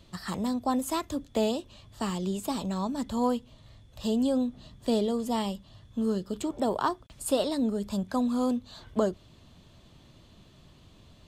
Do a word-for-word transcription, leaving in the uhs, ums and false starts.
khả năng quan sát thực tế và lý giải nó mà thôi. Thế nhưng, về lâu dài, người có chút đầu óc sẽ là người thành công hơn, bởi